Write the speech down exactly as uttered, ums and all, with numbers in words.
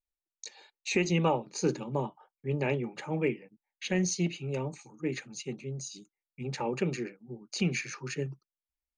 薛继茂，字德茂，云南永昌卫人，山西平阳府芮城县军籍，明朝政治人物、进士出身。